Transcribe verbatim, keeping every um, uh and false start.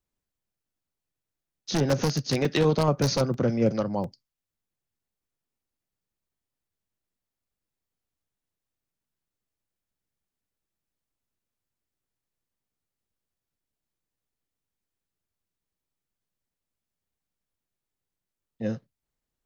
Sim, não fosse assim. Eu eu estava a pensar no Premiere normal. Yeah.